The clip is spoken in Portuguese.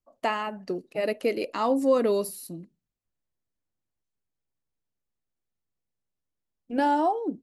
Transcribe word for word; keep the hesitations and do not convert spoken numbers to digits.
Tado, que era aquele alvoroço. Não!